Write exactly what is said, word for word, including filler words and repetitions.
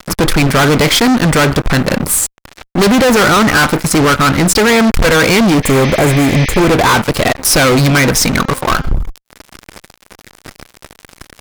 between drug addiction and drug dependence. Libby does her own advocacy work on Instagram, Twitter, and YouTube as the Intuitive Advocate, so you might have seen her before.